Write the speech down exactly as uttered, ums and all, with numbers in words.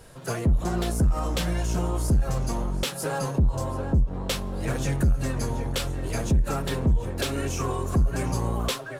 Та його не залишу, все одно, все одно. Я чекатиму, я чекатиму, тишу ходимо.